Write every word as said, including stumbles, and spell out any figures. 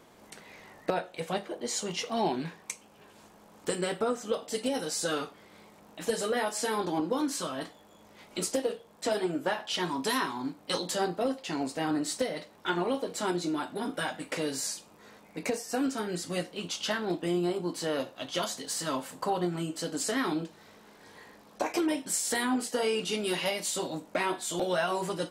But if I put this switch on, then they're both locked together, so if there's a loud sound on one side, instead of turning that channel down, it'll turn both channels down instead. And a lot of the times you might want that because because sometimes with each channel being able to adjust itself accordingly to the sound, that can make the sound stage in your head sort of bounce all over the